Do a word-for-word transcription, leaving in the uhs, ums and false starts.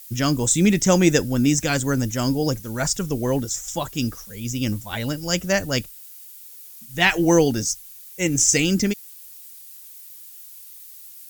jungle. So you mean to tell me that when these guys were in the jungle, like, the rest of the world is fucking crazy and violent like that? Like, that world is insane to me.